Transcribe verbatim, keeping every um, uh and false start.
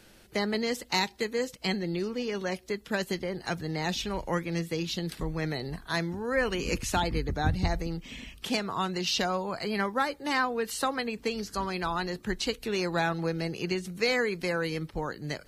feminist activist, and the newly elected president of the National Organization for Women. I'm really excited about having Kim on the show. You know, right now with so many things going on, particularly around women, it is very, very important that